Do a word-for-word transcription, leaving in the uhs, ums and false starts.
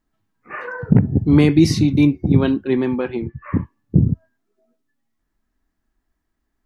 Maybe she didn't even remember him.